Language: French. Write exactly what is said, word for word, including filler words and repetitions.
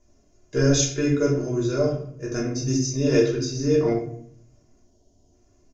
P H P Code Browser est un outil destiné à être utilisé en